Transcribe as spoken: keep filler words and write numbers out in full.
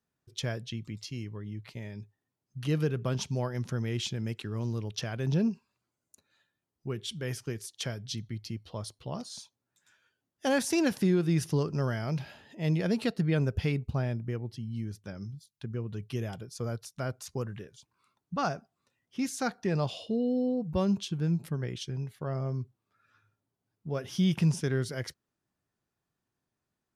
Chat G P T, where you can give it a bunch more information and make your own little chat engine, which basically it's Chat G P T plus plus. And I've seen a few of these floating around, and I think you have to be on the paid plan to be able to use them, to be able to get at it. So that's that's what it is. But he sucked in a whole bunch of information from what he considers experts